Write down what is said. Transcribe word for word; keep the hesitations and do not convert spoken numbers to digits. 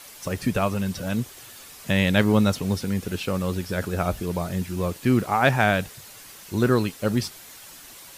It's like two thousand ten. And everyone that's been listening to the show knows exactly how I feel about Andrew Luck. Dude, I had literally every